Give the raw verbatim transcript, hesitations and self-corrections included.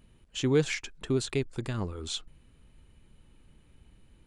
She wished to escape the gallows.